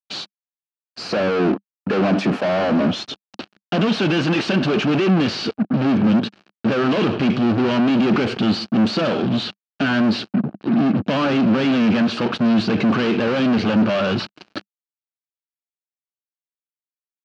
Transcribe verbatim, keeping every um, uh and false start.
So they went too far almost. And also there's an extent to which within this movement, there are a lot of people who are media grifters themselves, and by railing against Fox News, they can create their own little empires.